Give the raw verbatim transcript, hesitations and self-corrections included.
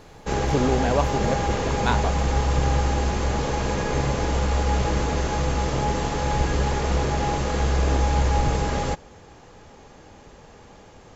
คุณรู้ไหมว่าคุณไม่ผิดหวังมากตอนนี้